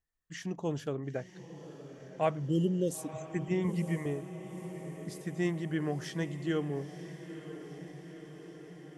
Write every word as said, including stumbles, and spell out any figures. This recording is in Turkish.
Şunu konuşalım bir dakika. Abi bölüm nasıl? İstediğin gibi mi? İstediğin gibi mi? Hoşuna gidiyor mu?